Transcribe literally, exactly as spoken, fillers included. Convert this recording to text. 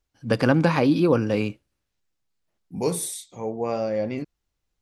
ده كلام ده حقيقي ولا ايه؟ بص هو يعني